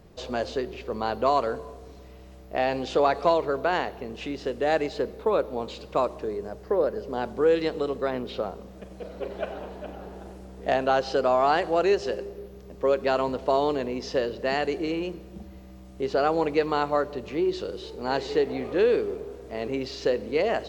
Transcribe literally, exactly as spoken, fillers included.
message from my daughter. And so I called her back, and she said, Daddy said, Pruitt wants to talk to you. Now, Pruitt is my brilliant little grandson. And I said, all right, what is it? And Pruitt got on the phone, and he says, Daddy E, he said, I want to give my heart to Jesus. And I said, you do? And he said, yes.